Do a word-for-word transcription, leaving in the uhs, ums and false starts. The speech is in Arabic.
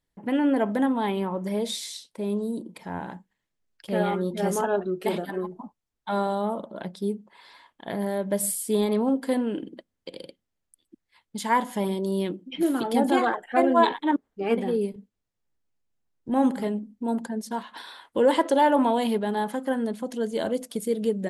اتمنى ان ربنا ما يقعدهاش تاني ك ك ك- يعني كسبب كمرض ان وكده. احنا. مم. اه اكيد. آه بس يعني ممكن، آه، مش عارفة يعني. احنا في كان نعوضها فيها بقى، حاجات حلوة نحاول انا مش عارفة نعيدها. هي. ممكن ممكن صح. والواحد طلع له مواهب، انا فاكرة ان الفترة دي قريت كتير جدا.